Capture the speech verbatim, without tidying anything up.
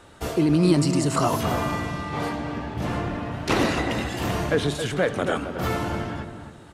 Eliminieren Sie diese Frau. Es ist zu spät, Madame.